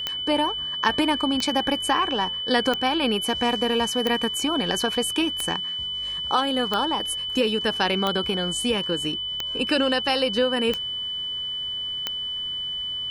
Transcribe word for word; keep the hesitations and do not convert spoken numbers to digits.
Però appena cominci ad apprezzarla, la tua pelle inizia a perdere la sua idratazione, la sua freschezza. Oil of Olaz ti aiuta a fare in modo che non sia così. E con una pelle giovane e